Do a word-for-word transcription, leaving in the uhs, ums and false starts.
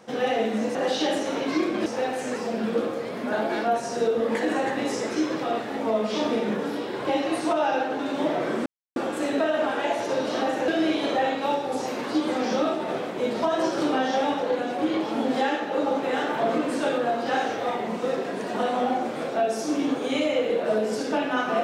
Je voudrais vous attacher à cette équipe, j'espère que saison deux, on va se réserver ce titre pour Chambéry. Quel que soit le nom, c'est le palmarès qui reste deux médailles d'or consécutives au jeu et trois titres majeurs olympiques, mondiaux, européens en une seule Olympiade. Je crois qu'on peut vraiment euh, souligner euh, ce palmarès.